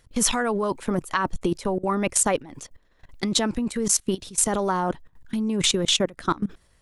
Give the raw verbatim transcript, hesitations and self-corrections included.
His heart awoke from its apathy to a warm excitement, and jumping to his feet, he said aloud, "I knew she was sure to come."